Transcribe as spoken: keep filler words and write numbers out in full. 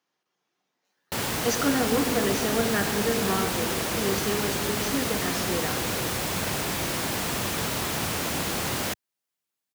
És conegut per les seves natures mortes i les seves peces de cacera.